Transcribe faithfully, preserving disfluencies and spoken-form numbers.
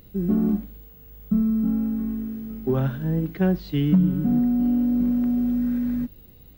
Wahai kasih,